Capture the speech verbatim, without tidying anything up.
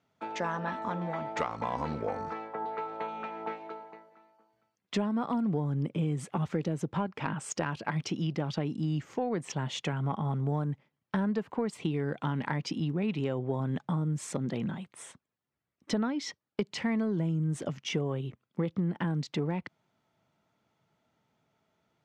Drama on One. Drama on One. Drama on One is offered as a podcast at rte.ie forward slash drama on one, and of course here on R T E Radio one on Sunday nights. Tonight, Eternal Lanes of Joy, written and directed